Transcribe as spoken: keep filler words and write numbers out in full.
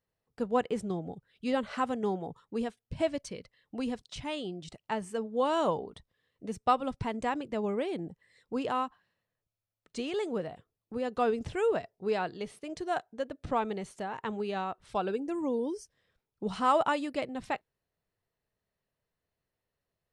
Because what is normal? You don't have a normal. We have pivoted. We have changed as a world. This bubble of pandemic that we're in, we are dealing with it. We are going through it. We are listening to the, the, the Prime Minister and we are following the rules. How are you getting affected?